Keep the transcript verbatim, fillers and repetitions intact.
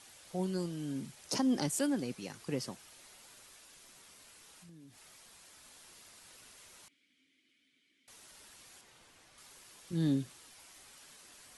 보는, 찾, 아니, 쓰는 앱이야. 그래서. 음. 음.